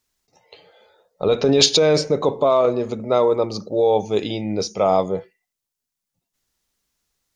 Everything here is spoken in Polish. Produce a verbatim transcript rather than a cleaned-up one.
"Ale te nieszczęsne kopalnie wygnały nam z głowy i inne sprawy."